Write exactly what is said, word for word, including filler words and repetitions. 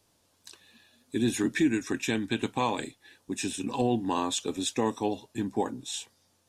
It is reputed for Chempitapalli, which is an old mosque of historical importance.